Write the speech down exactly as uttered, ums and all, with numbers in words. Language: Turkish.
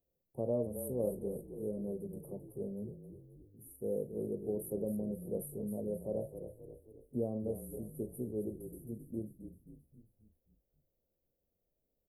para avcısı vardı Leonardo DiCaprio'nun. İşte böyle borsada manipülasyonlar yaparak bir anda şirketi böyle küçük bir